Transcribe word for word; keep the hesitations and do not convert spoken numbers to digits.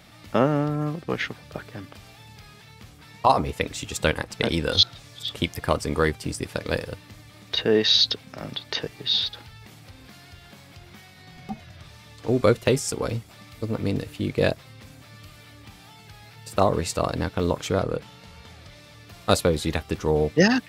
Uh, what do I shuffle back in? Part of me thinks you just don't activate either. Just keep the cards engraved to use the effect later. Taste and taste. Oh, both tastes away. Doesn't that mean that if you get start restart, it now kind of locks you out of it? I suppose you'd have to draw. Yeah,